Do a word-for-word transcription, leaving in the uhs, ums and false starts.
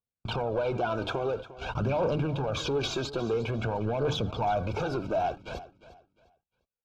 our way down the toilet. Uh, they all enter into our sewer system. They enter into our water supply. Because of that,